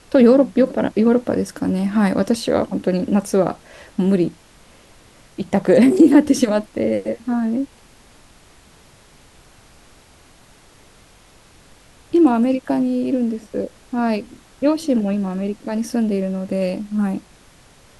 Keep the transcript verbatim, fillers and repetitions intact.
とヨーロッパ、ヨーロッパ、ヨーロッパですかね。はい。私は本当に夏はもう無理一択になってしまって、はい。今アメリカにいるんです。はい。両親も今アメリカに住んでいるので、はい。